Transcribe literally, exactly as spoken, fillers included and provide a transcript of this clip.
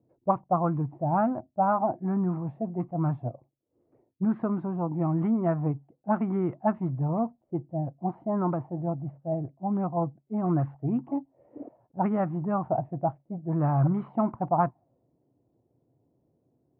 porte-parole de Tsahal, par le nouveau chef d'état-major. Nous sommes aujourd'hui en ligne avec Aryeh Avidor, qui est un ancien ambassadeur d'Israël en Europe et en Afrique. Aryeh Avidor a fait partie de la mission préparatoire